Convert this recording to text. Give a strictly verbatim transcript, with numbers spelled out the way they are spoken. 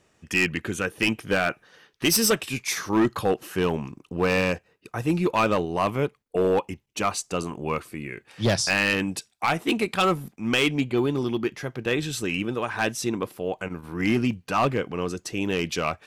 did, because I think that this is like a true cult film where I think you either love it or it just doesn't work for you. Yes. And I think it kind of made me go in a little bit trepidatiously, even though I had seen it before and really dug it when I was a teenager.